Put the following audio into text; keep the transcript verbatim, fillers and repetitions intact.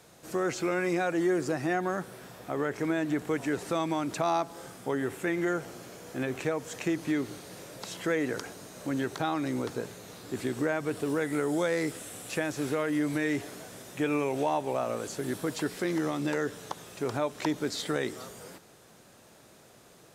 First, learning how to use the hammer, I recommend you put your thumb on top or your finger, and it helps keep you straighter when you're pounding with it. If you grab it the regular way, chances are you may get a little wobble out of it. So you put your finger on there to help keep it straight.